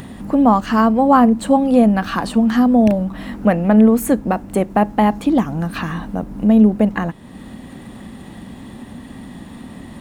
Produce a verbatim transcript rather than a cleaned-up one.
คุณหมอคะเมื่อวานช่วงเย็นนะคะช่วงห้าโมงเหมือนมันรู้สึกแบบเจ็บแป๊บๆที่หลังอะค่ะแบบไม่รู้เป็นอะไร